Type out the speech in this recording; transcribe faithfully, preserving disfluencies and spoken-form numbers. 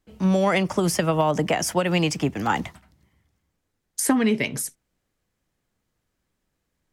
more inclusive of all the guests? What do we need to keep in mind? So many things.